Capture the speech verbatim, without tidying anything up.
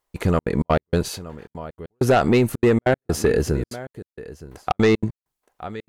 economic migrants. Economic migrants. What does that mean for the American citizens? The American citizens. I mean, I mean,